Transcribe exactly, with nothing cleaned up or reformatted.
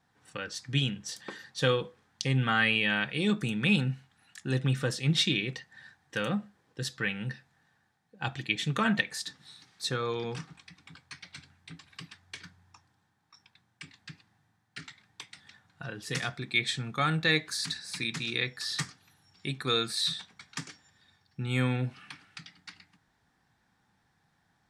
first beans. So in my uh, A O P main, let me first initiate the, the Spring application context. So I'll say application context C T X equals new